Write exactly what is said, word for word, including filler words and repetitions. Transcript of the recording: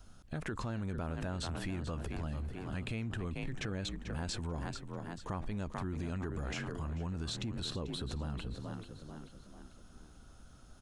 After climbing about a thousand feet above the plane, I came to a picturesque mass of rock cropping up through the underbrush on one of the steepest slopes of the mountain.